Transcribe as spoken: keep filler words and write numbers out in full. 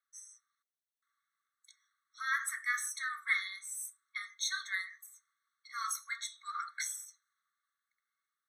Hans Augusta Reyes and Children's tells which books.